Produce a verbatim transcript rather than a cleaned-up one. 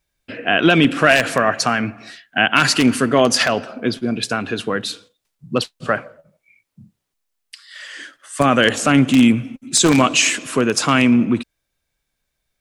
Uh, let me pray for our time, uh, asking for God's help as we understand his words. Let's pray. Father, thank you so much for the time we